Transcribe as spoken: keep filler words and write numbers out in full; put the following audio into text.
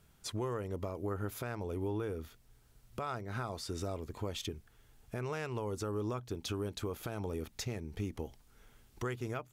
It's worrying about where her family will live. Buying a house is out of the question, and landlords are reluctant to rent to a family of ten people. Breaking up